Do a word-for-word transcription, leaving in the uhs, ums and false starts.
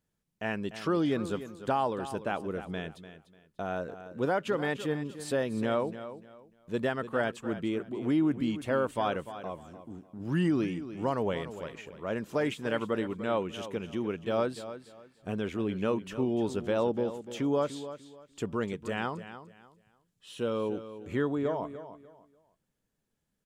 and the and trillions, trillions of dollars that that would have meant. Uh, without Joe Manchin saying no, the Democrats would be, we would be terrified of, of really runaway inflation, right? Inflation that everybody would know is just going to do what it does, and there's really no tools available to us to bring it down. So here we are.